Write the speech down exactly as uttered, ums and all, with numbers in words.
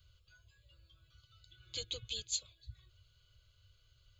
Ты тупица.